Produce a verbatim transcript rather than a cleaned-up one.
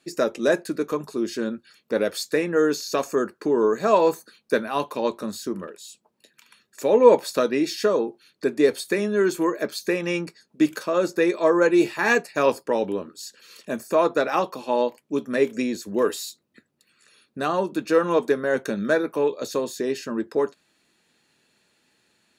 that led to the conclusion that abstainers suffered poorer health than alcohol consumers. Follow-up studies show that the abstainers were abstaining because they already had health problems and thought that alcohol would make these worse. Now, the Journal of the American Medical Association report